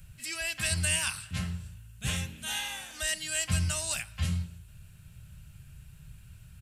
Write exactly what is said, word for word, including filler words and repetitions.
If you ain't been there, been there, man, you ain't been nowhere.